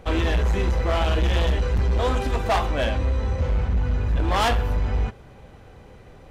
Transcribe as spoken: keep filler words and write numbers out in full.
Oh yeah, this bro, yeah. No one gives a fuck, man. In life,